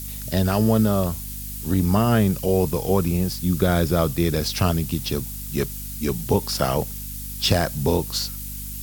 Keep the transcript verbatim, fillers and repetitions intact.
And I want to remind all the audience, you guys out there that's trying to get your your your books out, chapbooks,